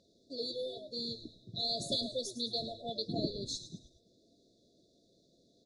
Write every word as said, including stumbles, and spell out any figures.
leader of the uh, centrist New Democratic Coalition.